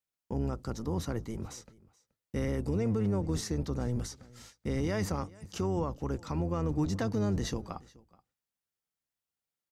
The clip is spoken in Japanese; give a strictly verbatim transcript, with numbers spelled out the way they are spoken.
音楽活動をされています。えー、ごねんぶりのご出演となります。えー、八重さん、今日はこれ鴨川のご自宅なんでしょうか？